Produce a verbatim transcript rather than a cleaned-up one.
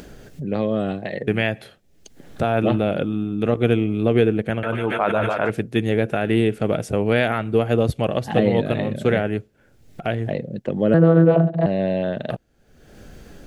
اللي هو سمعته، بتاع ال- صح. الراجل الابيض اللي كان غني وبعدها مش عارف الدنيا جت عليه فبقى سواق عند واحد اسمر اصلا وهو ايوه كان ايوه عنصري ايوه عليه. ايوه. ايوه طب ولا آه